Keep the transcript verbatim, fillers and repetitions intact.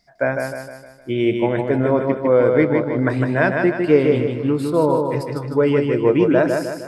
y con este nuevo tipo de ritmo. Imagínate que incluso estos güeyes de gorilas